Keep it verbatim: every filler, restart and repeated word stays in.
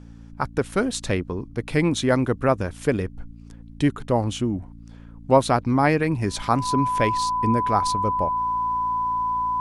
At the first table, the king's younger brother, Philip, Duc d'Anjou, was admiring his handsome face in the glass of a box.